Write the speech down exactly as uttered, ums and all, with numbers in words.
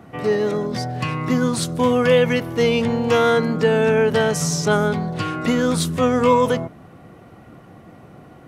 Pills, pills for everything under the sun. Pills for all the